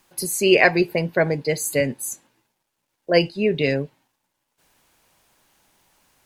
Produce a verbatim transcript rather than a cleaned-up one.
to see everything from a distance, like you do.